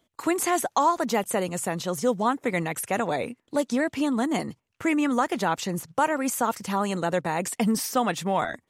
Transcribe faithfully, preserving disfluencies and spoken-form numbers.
Quince has all the jet-setting essentials you'll want for your next getaway, like European linen, premium luggage options, buttery soft Italian leather bags, and so much more.